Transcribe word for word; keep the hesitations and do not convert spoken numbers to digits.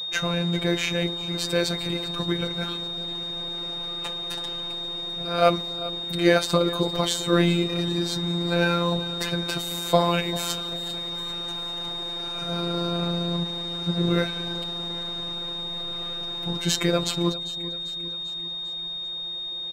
try and negotiate these stairs. Okay, you can probably look now. Um, yeah, start at quarter past three. It is now ten to five. Um, we're, we'll just get up towards.